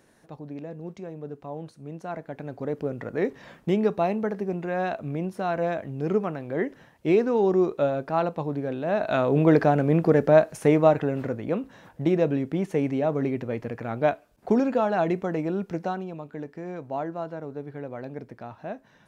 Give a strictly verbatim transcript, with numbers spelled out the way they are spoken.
பகுதியில் நூற்றி ஐம்பது பவுண்ட்ஸ் மின்சார கட்டண குறைப்புன்றது நீங்கள் பயன்படுத்துகின்ற மின்சார நிறுவனங்கள் ஏதோ ஒரு காலப்பகுதிகளில் உங்களுக்கான மின் குறைப்பை செய்வார்கள் என்றதையும் டிடபிள்யூபி செய்தியாக வெளியிட்டு வைத்திருக்கிறாங்க. குளிர்கால அடிப்படையில் பிரித்தானிய மக்களுக்கு வாழ்வாதார உதவிகளை வழங்குறதுக்காக